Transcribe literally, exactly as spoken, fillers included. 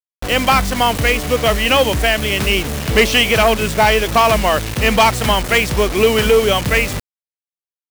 Inbox him on Facebook, or if you know of a family in need, make sure you get a hold of this guy. Either call him or inbox him on Facebook, Louie Louie on Facebook.